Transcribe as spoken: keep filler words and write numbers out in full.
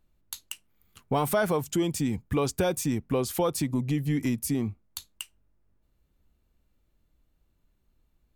one five of twenty plus thirty plus forty go give you eighteen.